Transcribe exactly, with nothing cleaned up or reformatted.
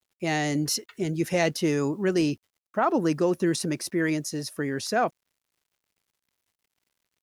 and and you've had to really probably go through some experiences for yourself.